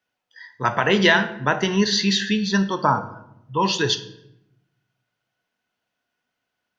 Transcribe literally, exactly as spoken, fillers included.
La parella va tenir sis fills en total, dos desconeguts.